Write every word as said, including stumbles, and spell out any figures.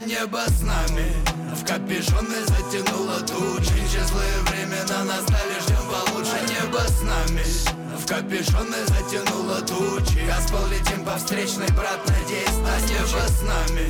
Небо с нами, в капюшоны затянуло тучи. Злые времена настали, ждем получше. Небо с нами, в капюшоны затянуло тучи. Газ полетим по встречной, брат, надеюсь, на небо с нами.